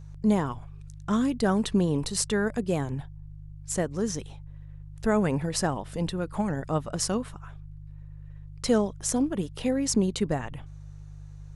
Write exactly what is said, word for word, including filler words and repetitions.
"Now, I don't mean to stir again," said Lizzie, throwing herself into a corner of a sofa, "till somebody carries me to bed."